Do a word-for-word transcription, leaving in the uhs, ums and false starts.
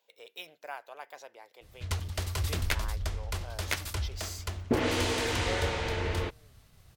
è entrato alla Casa Bianca il venti gennaio eh, successivo.